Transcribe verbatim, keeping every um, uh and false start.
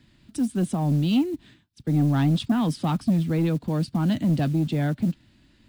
What does this all mean? Let's bring in Ryan Schmelz, Fox News radio correspondent and W J R contributor.